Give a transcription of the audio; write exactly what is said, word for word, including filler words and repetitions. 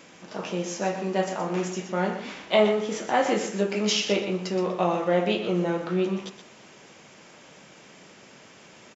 Okay, so I think that's our next difference. And his eyes is looking straight into a rabbit in a green